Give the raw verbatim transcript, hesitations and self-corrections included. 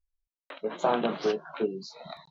They found a briefcase.